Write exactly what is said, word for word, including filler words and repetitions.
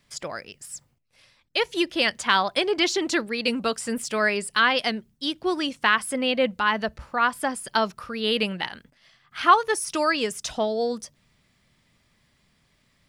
stories. If you can't tell, in addition to reading books and stories, I am equally fascinated by the process of creating them. How the story is told,